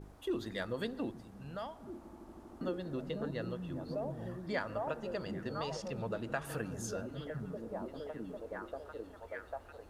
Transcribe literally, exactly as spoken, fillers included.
Chiusi, li hanno venduti. No, li hanno venduti e non li hanno chiusi. Li hanno praticamente messi in modalità freeze.